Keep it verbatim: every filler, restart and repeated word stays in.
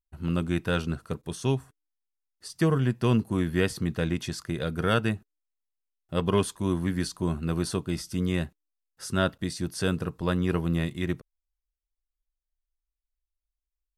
многоэтажных корпусов, стерли тонкую вязь металлической ограды, оброскую вывеску на высокой стене с надписью «Центр планирования и репрессий».